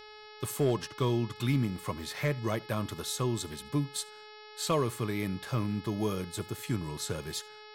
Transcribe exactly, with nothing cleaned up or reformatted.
the forged gold gleaming from his head right down to the soles of his boots, sorrowfully intoned the words of the funeral service,